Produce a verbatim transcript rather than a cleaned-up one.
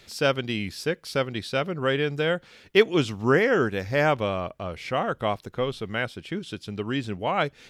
seventy-six, seventy-seven, right in there. It was rare to have a, a shark off the coast of Massachusetts, and the reason why